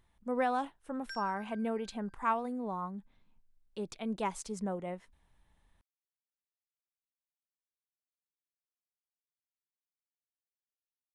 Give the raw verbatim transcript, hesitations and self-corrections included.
Marilla, from afar, had noted him prowling along it and guessed his motive.